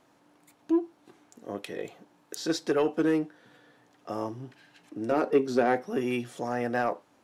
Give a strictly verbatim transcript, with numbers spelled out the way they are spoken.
Boop. Okay, assisted opening. Um, not exactly flying out